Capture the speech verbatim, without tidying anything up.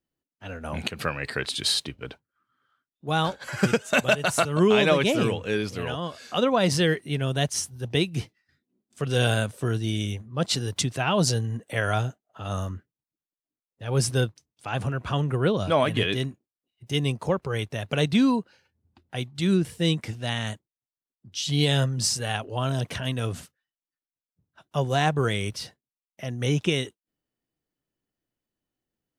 I don't know. And confirm my crit's just stupid. Well, it's, but it's the rule. I know of the it's game, the rule. It is the rule. Know? Otherwise, there, you know, that's the big for the for the much of the two thousand era. Um, that was the five hundred pound gorilla. No, I get it. It didn't, it didn't incorporate that, but I do, I do think that G Ms that want to kind of elaborate and make it